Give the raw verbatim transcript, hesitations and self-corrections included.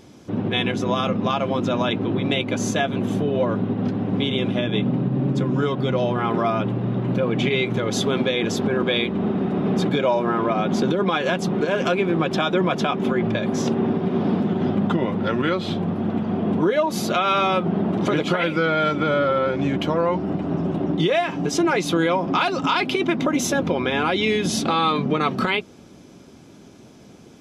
Man, there's a lot of lot of ones I like, but we make a seven four medium heavy. It's a real good all-around rod. Throw a jig, throw a swim bait, a spinner bait. It's a good all-around rod. So they're my that's I'll give you my top. They're my top three picks. Cool. And reels? Reels uh, for you the tried the the new Toro. Yeah, it's a nice reel. I I keep it pretty simple, man. I use um, when I'm cranking.